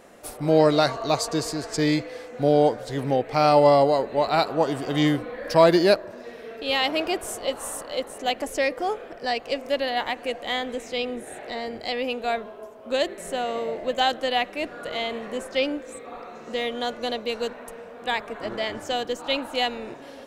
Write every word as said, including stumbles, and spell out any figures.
More elasticity, more to give more power. What, what, what have you tried it yet? Yeah, I think it's it's it's like a circle. Like if the racket and the strings and everything are good, so without the racket and the strings, they're not gonna be a good racket at the end. So the strings, yeah.